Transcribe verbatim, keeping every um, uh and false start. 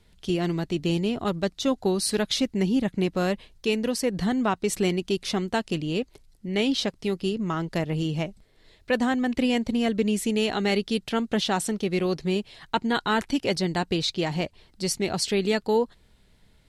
की अनुमति देने और बच्चों को सुरक्षित नहीं रखने पर केंद्रों से धन वापस लेने की क्षमता के लिए नई शक्तियों की मांग कर रही है। प्रधानमंत्री एंथनी अल्बनीज़ी ने अमेरिकी ट्रंप प्रशासन के विरोध में अपना आर्थिक एजेंडा पेश किया है, जिसमें ऑस्ट्रेलिया को